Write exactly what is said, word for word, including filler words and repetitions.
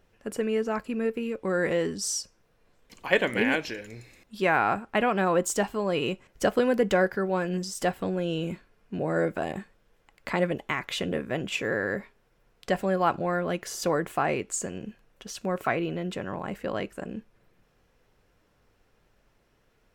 that's a Miyazaki movie, or is... I'd imagine. Yeah, I don't know. It's definitely, definitely one of the darker ones, definitely more of a kind of an action adventure. Definitely a lot more like sword fights and just more fighting in general, I feel like, than...